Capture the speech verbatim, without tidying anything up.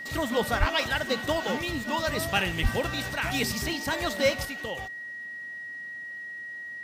Los hará bailar de todo. Mil dólares para el mejor disfraz. dieciséis años de éxito.